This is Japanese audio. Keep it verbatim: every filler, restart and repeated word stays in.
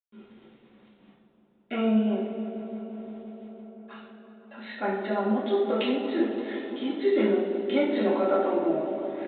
ええ。あ、確かに、じゃあ、もうちょっと現地現地人の現地の方とも